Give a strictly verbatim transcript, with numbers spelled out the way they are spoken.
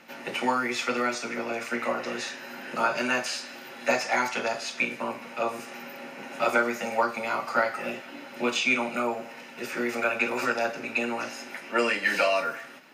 It's worries for the rest of your life, regardless. Uh, and that's that's after that speed bump of of everything working out correctly, which you don't know if you're even going to get over that to begin with. Really, your daughter.